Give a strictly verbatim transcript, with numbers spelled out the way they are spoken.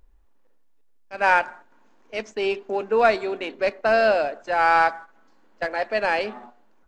ขนาด เอฟ ซี คูณด้วยยูนิตเวกเตอร์จากจากไหนไปไหน